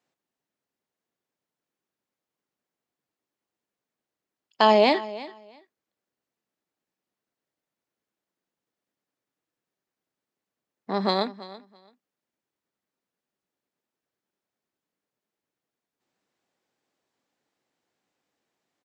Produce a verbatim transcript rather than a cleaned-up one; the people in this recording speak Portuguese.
Ah, é? Aham.